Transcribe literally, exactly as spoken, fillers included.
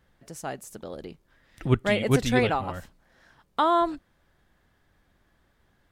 decides stability. What do right? You, it's what a trate-off. Um,